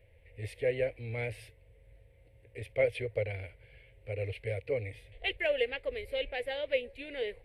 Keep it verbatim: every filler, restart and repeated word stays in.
es que haya más espacio para, para los peatones. El problema comenzó el pasado veintiuno de julio.